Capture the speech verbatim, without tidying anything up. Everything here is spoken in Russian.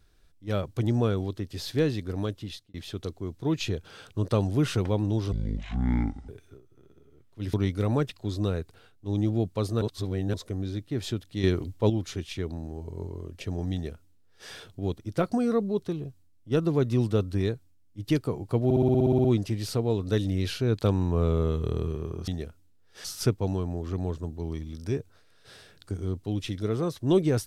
Я понимаю вот эти связи грамматические и все такое прочее, но там выше вам нужен квалификатор и грамматику знает, но у него познание в немецком языке все-таки получше, чем, чем у меня. Вот. И так мы и работали. Я доводил до «Д», и те, кого интересовало дальнейшее, там э, меня. С «С», по-моему, уже можно было или «Д» получить гражданство. Многие